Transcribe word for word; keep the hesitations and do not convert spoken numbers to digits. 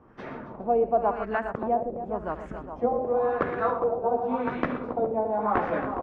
Wojewoda podlaski Jacek Brzozowski. Ciągle na pochodzi spełniania marzeń.